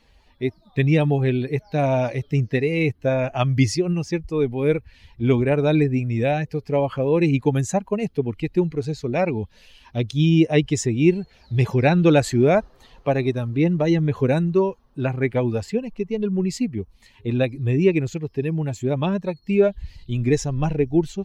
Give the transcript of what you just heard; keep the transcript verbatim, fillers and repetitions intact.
eh, teníamos el, esta, este interés, esta ambición, ¿no es cierto?, de poder lograr darles dignidad a estos trabajadores y comenzar con esto, porque este es un proceso largo. Aquí hay que seguir mejorando la ciudad para que también vayan mejorando las recaudaciones que tiene el municipio. En la medida que nosotros tenemos una ciudad más atractiva, ingresan más recursos